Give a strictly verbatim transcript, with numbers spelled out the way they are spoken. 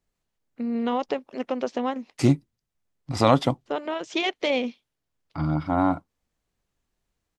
No, te le contaste mal. Sí, no son ocho. Son no, siete. Ajá.